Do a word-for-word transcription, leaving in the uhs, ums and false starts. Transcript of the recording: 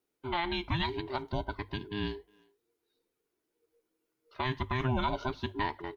มานี่ก็ยังเห็นทำตัวปกติดีใครจะไปรู้นะว่าเขาคิดแบบนั้น